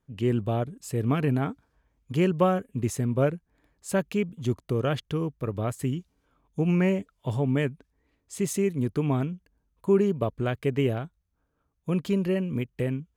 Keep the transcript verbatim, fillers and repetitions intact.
ᱜᱮᱞᱵᱟᱨ ᱥᱮᱨᱢᱟ ᱨᱮᱱᱟᱜ ᱜᱮᱞᱵᱟᱨ ᱰᱤᱥᱮᱢᱵᱚᱨ ᱥᱟᱠᱤᱵᱽ ᱡᱩᱠᱛᱚᱨᱟᱥᱴᱨᱚ ᱯᱨᱚᱵᱟᱥᱤ ᱩᱢᱢᱮ ᱟᱦᱢᱮᱫ ᱥᱤᱥᱤᱨ ᱧᱩᱛᱩᱢᱟᱱ ᱠᱩᱲᱤᱭ ᱵᱟᱯᱞᱟ ᱠᱮᱫᱮᱭᱟ ᱾ ᱩᱱᱠᱤᱱ ᱨᱮᱱ ᱢᱤᱫᱴᱮᱱ